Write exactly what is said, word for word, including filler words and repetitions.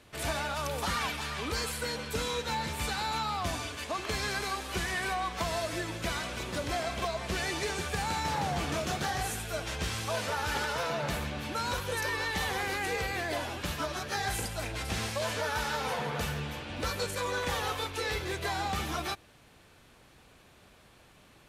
Listen to that sound. A little bit of all you got to never bring you down. You're the best around. Nothing. You're the best around. Nothing's gonna ever bring you down.